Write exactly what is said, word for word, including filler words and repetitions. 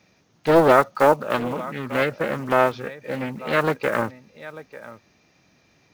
Doha kan en moet nu leven inblazen in een eerlijke en